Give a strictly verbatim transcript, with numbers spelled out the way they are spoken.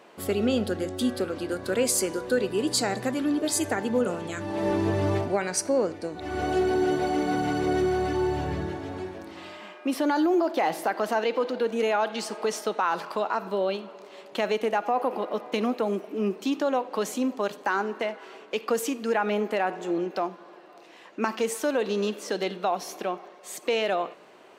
conferimento del titolo di dottoresse e dottori di ricerca dell'Università di Bologna. Buon ascolto! Mi sono a lungo chiesta cosa avrei potuto dire oggi su questo palco a voi, che avete da poco ottenuto un, un titolo così importante e così duramente raggiunto, ma che è solo l'inizio del vostro, spero,